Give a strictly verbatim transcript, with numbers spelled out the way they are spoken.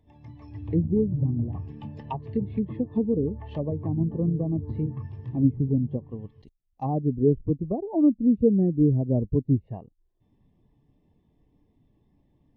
SBS Bangla আজকের শীর্ষ খবরে সবাইকে আমন্ত্রণ জানাচ্ছি আমি সুজন চক্রবর্তী। আজ বৃহস্পতিবার উনত্রিশে মে দুই হাজার পঁচিশ সাল।